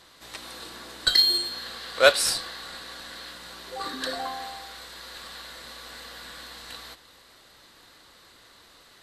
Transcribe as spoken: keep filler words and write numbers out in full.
Whoops.